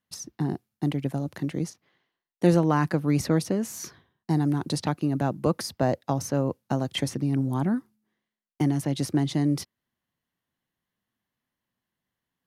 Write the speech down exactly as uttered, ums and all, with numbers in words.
uh, underdeveloped countries. There's a lack of resources, and I'm not just talking about books, but also electricity and water. And as I just mentioned,